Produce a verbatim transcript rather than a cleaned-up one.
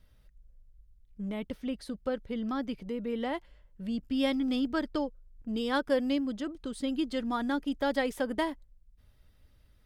Netflix उप्पर फिल्मां दिखदे बेल्लै वीपीऐन्न नेईं बरतो। नेहा करने मूजब तुसें गी जुर्माना कीता जाई सकदा ऐ।